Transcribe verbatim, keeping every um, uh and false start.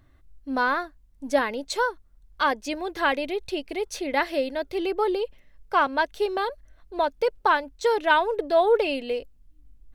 ମା', ଜାଣିଛ, ଆଜି ମୁଁ ଧାଡ଼ିରେ ଠିକ୍‌ରେ ଛିଡ଼ା ହେଇନଥିଲି ବୋଲି କାମାକ୍ଷୀ ମ୍ୟା'ମ୍ ମତେ ପାଞ୍ଚ ରାଉଣ୍ଡ୍ ଦଉଡ଼େଇଲେ!